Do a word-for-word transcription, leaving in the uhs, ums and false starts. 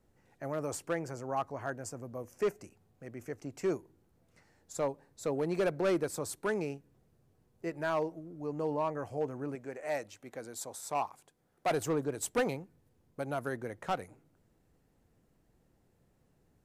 And one of those springs has a Rockwell hardness of about fifty, maybe fifty-two. So, so when you get a blade that's so springy, it now will no longer hold a really good edge because it's so soft. But it's really good at springing, but not very good at cutting.